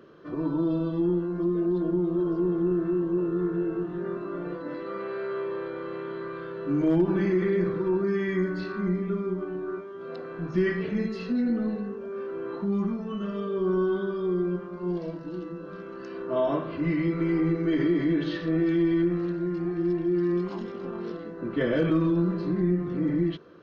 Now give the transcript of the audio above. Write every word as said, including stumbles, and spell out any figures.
মনে হয়েছিল দেখেছিল করুণা আখি নিমেষে গেল যে